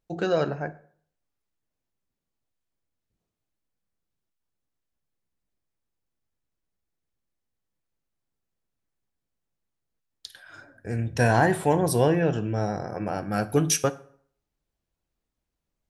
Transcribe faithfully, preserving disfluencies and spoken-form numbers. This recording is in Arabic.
وكده ولا حاجة؟ انت عارف، وانا صغير ما ما, ما كنتش